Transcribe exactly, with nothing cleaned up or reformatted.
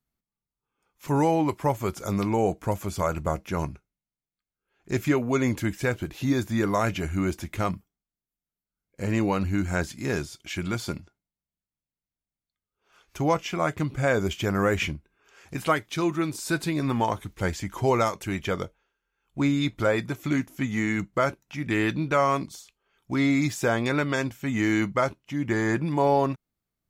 For all the prophets and the law prophesied about John. If you're willing to accept it, he is the Elijah who is to come. Anyone who has ears should listen. To what shall I compare this generation? It's like children sitting in the marketplace who call out to each other, "We played the flute for you, but you didn't dance. We sang a lament for you, but you didn't mourn."